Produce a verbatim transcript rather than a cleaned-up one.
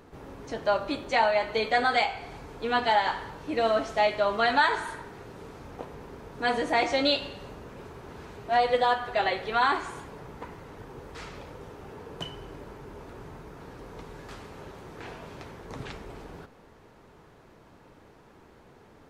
ちょっとピッチャーをやっていたので今から披露したいと思います。まず最初にワイルドアップからいきます。